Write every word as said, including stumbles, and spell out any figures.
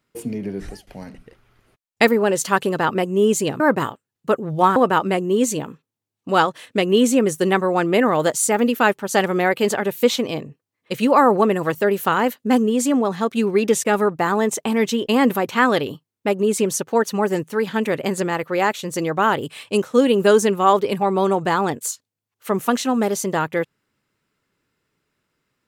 needed at this point. Everyone is talking about magnesium. Or about, but why about magnesium? Well, magnesium is the number one mineral that seventy-five percent of Americans are deficient in. If you are a woman over thirty-five, magnesium will help you rediscover balance, energy, and vitality. Magnesium supports more than three hundred enzymatic reactions in your body, including those involved in hormonal balance. From functional medicine doctors